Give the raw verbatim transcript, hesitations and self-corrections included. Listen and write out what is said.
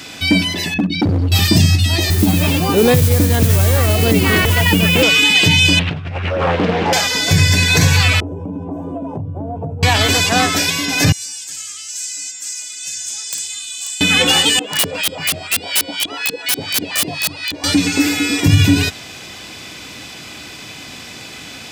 उसलाई लिएर जानुभयो। अब